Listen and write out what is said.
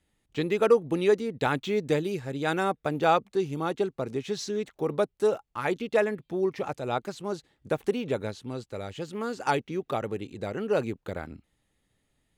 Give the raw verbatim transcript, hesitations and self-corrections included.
چٔنٛدی گَڑھُک بُنیٲدی ڈھانچہٕ دہلی، ہریانہ، پنٛجاب تہٕ ہماچل پرٛدیشس سۭتۍ قربت تہٕ آئی ٹی ٹیلنٹ پول چھُ اتھ علاقَس منٛز دفتری جگہس منٛز تلاشس منٛز آئی ٹی یُک کارٕبٲرۍ ادارن رٲغب کران۔